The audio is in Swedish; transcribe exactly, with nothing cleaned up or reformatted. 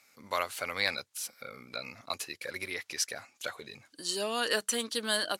bara fenomenet, den antika eller grekiska tragedin? Ja, jag tänker mig att